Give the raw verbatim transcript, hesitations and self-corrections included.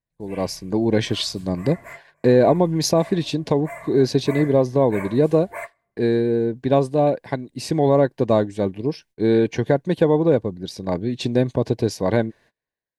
olur aslında uğraş açısından da. Ee, ama bir misafir için tavuk e, seçeneği biraz daha olabilir. Ya da e, biraz daha hani isim olarak da daha güzel durur. E, çökertme kebabı da yapabilirsin abi. İçinde hem patates var hem